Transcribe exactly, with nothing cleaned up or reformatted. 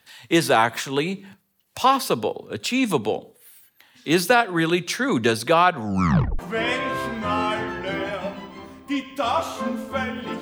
is actually possible, achievable. Is that really true? Does God